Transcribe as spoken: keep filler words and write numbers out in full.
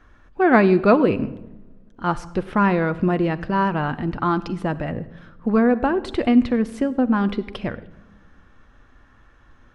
"Where are you going?" asked the friar of Maria Clara and Aunt Isabel, who were about to enter a silver-mounted carriage.